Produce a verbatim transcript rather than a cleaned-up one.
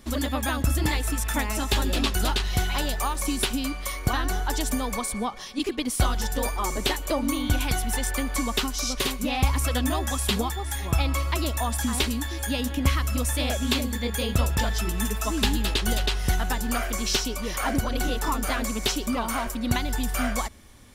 We're never around cause the niceties cranked off under my gut. I ain't asked who's who, fam, I just know what's what. You could be the sergeant's daughter, but that don't mean your head's resistant to a cuss. Yeah, I said I know what's what, and I ain't asked who's who. Yeah, you can have your say at the end of the day, don't judge me, who the fuck are you? Look, I've had enough of this shit, I don't wanna hear calm down, you're a chick. Not half of your man have been through what